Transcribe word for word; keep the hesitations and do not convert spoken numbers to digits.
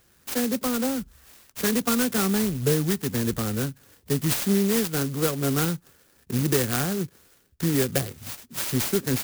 T'es indépendant. T'es indépendant quand même. Ben oui, t'es indépendant. T'as été sous-ministre dans le gouvernement libéral. Puis, ben, c'est sûr qu'un